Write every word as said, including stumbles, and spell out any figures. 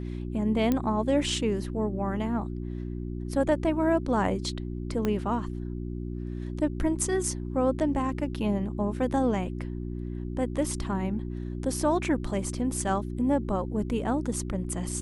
and then all their shoes were worn out, so that they were obliged to leave off. The princes rowed them back again over the lake, but this time the soldier placed himself in the boat with the eldest princess,